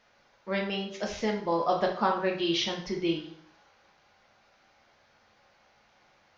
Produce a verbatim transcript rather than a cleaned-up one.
remains a symbol of the congregation today.